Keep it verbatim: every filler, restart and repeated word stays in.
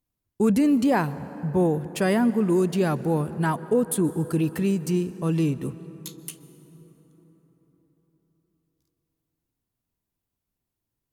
Ụdị ndị a bụ triangulu ojii abụọ na otu okirikiri dị ọlaedo.